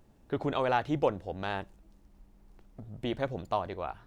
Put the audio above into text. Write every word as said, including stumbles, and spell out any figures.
คือคุณเอาเวลาที่บ่นผมมาบีบให้ผมต่อดีกว่า